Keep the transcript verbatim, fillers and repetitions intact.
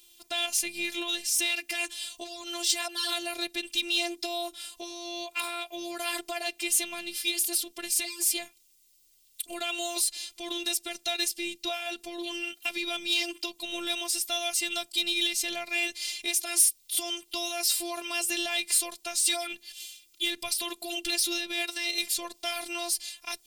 a seguirlo de cerca, o nos llama al arrepentimiento, o a orar para que se manifieste su presencia. Oramos por un despertar espiritual, por un avivamiento, como lo hemos estado haciendo aquí en Iglesia La Red. Estas son todas formas de la exhortación, y el pastor cumple su deber de exhortarnos a